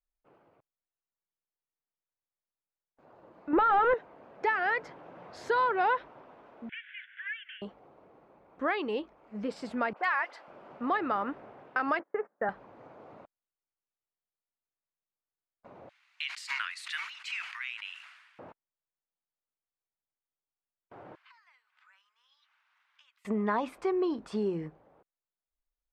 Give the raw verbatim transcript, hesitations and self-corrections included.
Mum? Dad? Sarah? This is Brainy. Brainy? This is my dad, my mum, and my sister. It's nice to meet you, Brainy. Hello, Brainy. It's nice to meet you.